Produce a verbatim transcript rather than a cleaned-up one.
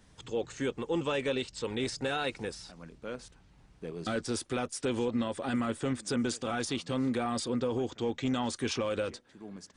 Druck führten unweigerlich zum nächsten Ereignis. Als es platzte, wurden auf einmal fünfzehn bis dreißig Tonnen Gas unter Hochdruck hinausgeschleudert.